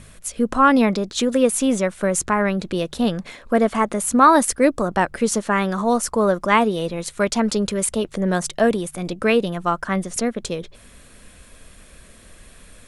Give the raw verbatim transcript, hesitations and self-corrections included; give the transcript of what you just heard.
who poniarded Julius Caesar for aspiring to be a king, would have had the smallest scruple about crucifying a whole school of gladiators for attempting to escape from the most odious and degrading of all kinds of servitude.